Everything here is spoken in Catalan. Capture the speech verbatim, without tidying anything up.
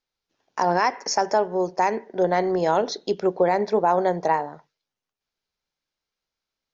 El gat salta al voltant donant miols i procurant trobar una entrada.